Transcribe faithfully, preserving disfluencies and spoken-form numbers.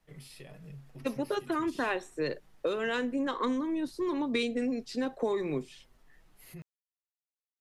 demiş yani. İşte bu da tam tersi. Öğrendiğini anlamıyorsun ama beyninin içine koymuş.